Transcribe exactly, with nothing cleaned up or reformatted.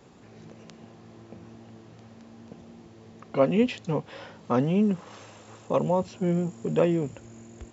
Конечно, они информацию выдают.